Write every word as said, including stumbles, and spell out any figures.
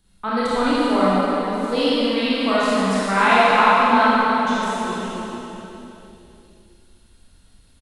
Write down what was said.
On the twenty-fourth, the fleet and reinforcements arrived off the mouth of Chesapeake.